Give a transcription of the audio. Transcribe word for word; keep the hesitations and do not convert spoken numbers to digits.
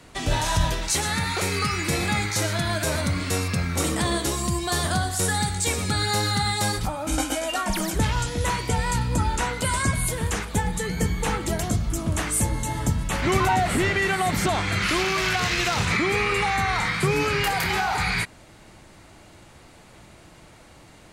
룰라의 비밀은 없어. 룰라입니다. 룰라.